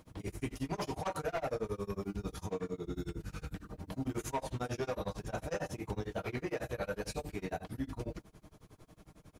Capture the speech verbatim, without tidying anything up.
Et effectivement, je crois que là, euh, notre euh, coup de force majeur dans cette affaire, c'est qu'on est arrivé à faire la version qui est la plus complète.